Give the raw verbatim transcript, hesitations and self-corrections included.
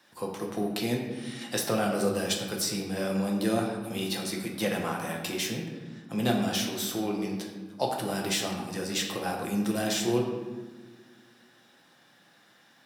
Apropóként, ez talán az adásnak a címe elmondja, ami így hangzik, hogy gyere már, elkésünk, ami nem másról szól, mint aktuálisan ugye az iskolába indulásról.